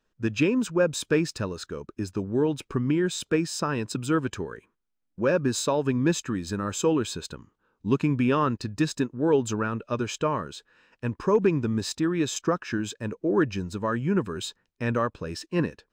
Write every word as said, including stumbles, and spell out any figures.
The James Webb Space Telescope is the world's premier space science observatory. Webb is solving mysteries in our solar system, looking beyond to distant worlds around other stars, and probing the mysterious structures and origins of our universe and our place in it.